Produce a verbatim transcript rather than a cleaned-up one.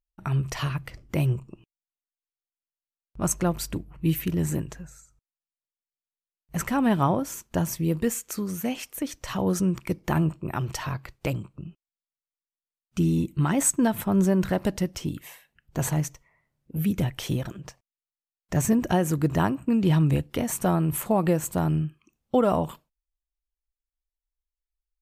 am Tag denken. Was glaubst du, wie viele sind es? Es kam heraus, dass wir bis zu sechzigtausend Gedanken am Tag denken. Die meisten davon sind repetitiv, das heißt wiederkehrend. Das sind also Gedanken, die haben wir gestern, vorgestern oder auch